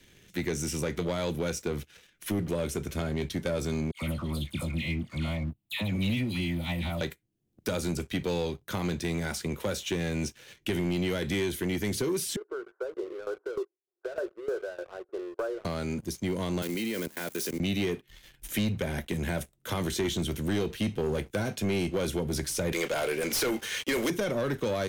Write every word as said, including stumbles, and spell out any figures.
because this is like the Wild West of food blogs at the time in two thousand, whatever it was, two thousand eight or nine. And immediately I have like dozens of people commenting, asking questions, giving me new ideas for new things. So it was super exciting, you know. So that idea that I can write on this new online medium and have this immediate feedback and have conversations with real people, like that to me was what was exciting about it. And so, you know, with that article, I